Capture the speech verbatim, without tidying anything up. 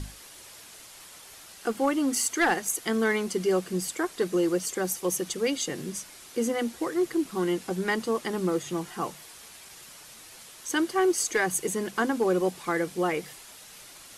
Avoiding stress and learning to deal constructively with stressful situations is an important component of mental and emotional health. Sometimes stress is an unavoidable part of life.